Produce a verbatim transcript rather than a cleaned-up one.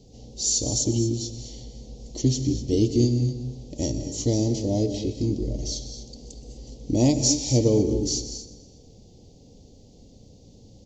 sausages, crispy bacon, and pan-fried chicken breasts. Max had always